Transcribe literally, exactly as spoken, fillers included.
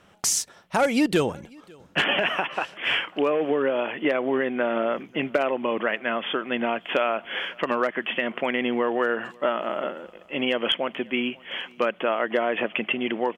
How are you doing? Well, we're uh, yeah, we're in uh, in battle mode right now. Certainly not uh, from a record standpoint anywhere where uh, any of us want to be. But uh, our guys have continued to work